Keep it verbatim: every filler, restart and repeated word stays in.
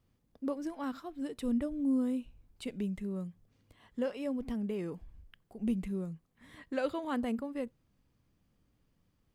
Bỗng dưng òa khóc giữa chốn đông người, chuyện bình thường. Lỡ yêu một thằng đểu, cũng bình thường. Lỡ không hoàn thành công việc